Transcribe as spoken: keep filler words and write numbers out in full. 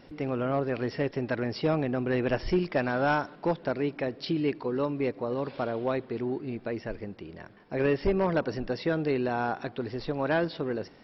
Tengo el honor de realizar esta intervención en nombre de Brasil, Canadá, Costa Rica, Chile, Colombia, Ecuador, Paraguay, Perú y mi país Argentina. Agradecemos la presentación de la actualización oral sobre la